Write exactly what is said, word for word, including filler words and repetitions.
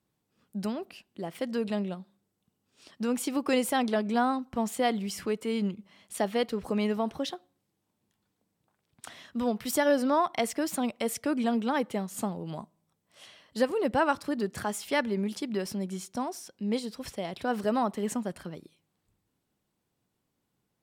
Donc, la fête de Glinglin. Donc, si vous connaissez un Glinglin, pensez à lui souhaiter une... sa fête au premier novembre prochain. Bon, plus sérieusement, est-ce que, est-ce que Glinglin était un saint au moins ? J'avoue ne pas avoir trouvé de traces fiables et multiples de son existence, mais je trouve cette loi vraiment intéressante à travailler.